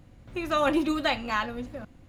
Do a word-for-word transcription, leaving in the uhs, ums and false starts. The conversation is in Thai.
พี่โซนี่ดูแต่งงานเลยไม่ใช่เหรอ